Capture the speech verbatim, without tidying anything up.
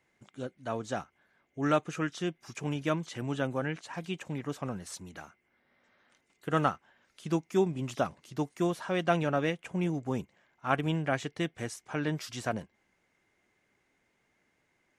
나오자 올라프 숄츠 부총리 겸 재무장관을 차기 총리로 선언했습니다. 그러나 기독교 민주당, 기독교 사회당 연합의 총리 후보인 아르민 라셰트 베스팔렌 주지사는